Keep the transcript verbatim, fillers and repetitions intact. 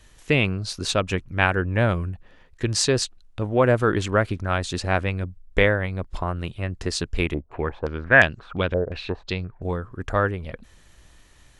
Things, the subject matter known, consist of whatever is recognized as having a bearing upon the anticipated course of events, whether assisting or retarding it.